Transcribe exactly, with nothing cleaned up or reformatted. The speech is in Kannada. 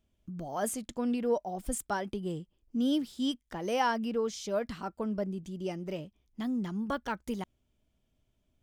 ಬಾಸ್ ಇಟ್ಕೊಂಡಿರೋ ಆಫೀಸ್ ಪಾರ್ಟಿಗೆ ನೀವ್ ಹೀಗ್ ಕಲೆ ಆಗಿರೋ ಷರ್ಟ್ ಹಾಕೊಂಡ್ ಬಂದಿದೀರಿ ಅಂದ್ರೆ ನಂಗ್ ನಂಬಕ್ ಆಗ್ತಿಲ್ಲ.